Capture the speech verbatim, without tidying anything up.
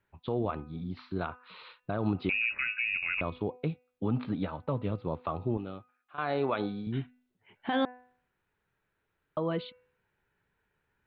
周婉仪医师啊，来我们节目聊说，哎，蚊子咬到底要怎么防护呢？嗨，婉仪。Hello， 我是